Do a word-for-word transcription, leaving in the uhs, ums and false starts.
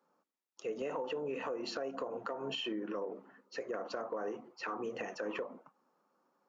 爺爺好鍾意去西貢金樹路食油炸鬼炒麵艇仔粥